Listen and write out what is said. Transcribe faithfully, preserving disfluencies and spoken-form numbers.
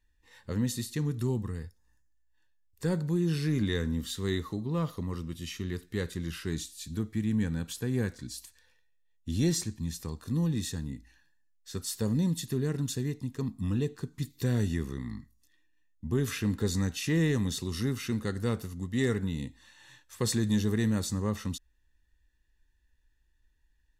а вместе с тем и доброе. Так бы и жили они в своих углах, а может быть еще лет пять или шесть до перемены обстоятельств, если б не столкнулись они с отставным титулярным советником Млекопитаевым, бывшим казначеем и служившим когда-то в губернии, в последнее же время основавшим